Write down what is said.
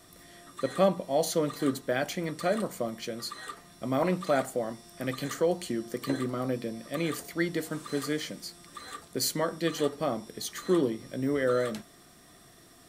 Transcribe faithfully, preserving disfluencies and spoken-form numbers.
The pump also includes batching and timer functions, a mounting platform, and a control cube that can be mounted in any of three different positions. The Smart Digital Pump is truly a new era in